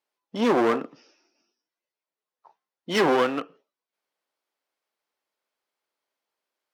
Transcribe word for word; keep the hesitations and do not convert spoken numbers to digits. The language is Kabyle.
Yiwen. Yiwen.